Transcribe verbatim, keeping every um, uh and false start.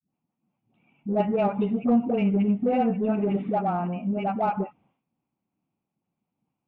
La diocesi comprende l'intera regione delle Flavane, nella quale